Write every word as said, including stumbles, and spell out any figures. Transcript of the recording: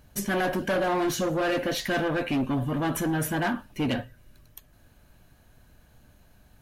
Instalatuta dagoen software kaskarrarekin konformatzen bazara, tira.